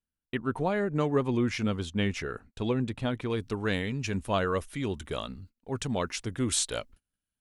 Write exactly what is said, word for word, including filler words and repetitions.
It required no revolution of his nature to learn to calculate the range and fire a field gun, or to march the goose step.